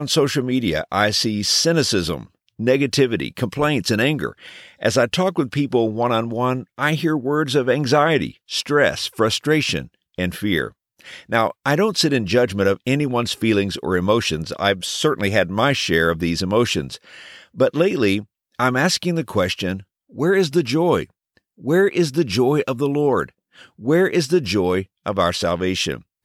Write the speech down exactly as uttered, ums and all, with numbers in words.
On social media, I see cynicism, negativity, complaints, and anger. As I talk with people one-on-one, I hear words of anxiety, stress, frustration, and fear. Now, I don't sit in judgment of anyone's feelings or emotions. I've certainly had my share of these emotions. But lately, I'm asking the question, where is the joy? Where is the joy of the Lord? Where is the joy of our salvation?